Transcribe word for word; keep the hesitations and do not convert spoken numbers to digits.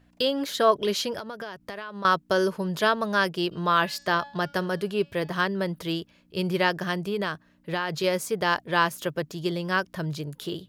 ꯏꯪ ꯁꯣꯛ ꯂꯤꯁꯤꯡ ꯑꯃꯒ ꯇꯔꯥꯃꯥꯄꯜ ꯍꯨꯝꯗ꯭ꯔꯥꯃꯉꯥꯒꯤ ꯃꯥꯔꯆꯇ ꯃꯇꯝ ꯑꯗꯨꯒꯤ ꯄ꯭ꯔꯙꯥꯟ ꯃꯟꯇ꯭ꯔꯤ ꯏꯟꯗꯤꯔꯥ ꯒꯥꯟꯙꯤꯅ ꯔꯥꯖ꯭ꯌ ꯑꯁꯤꯗ ꯔꯥꯁꯇ꯭ꯔꯄꯇꯤꯒꯤ ꯂꯩꯉꯥꯛ ꯊꯝꯖꯤꯟꯈꯤ꯫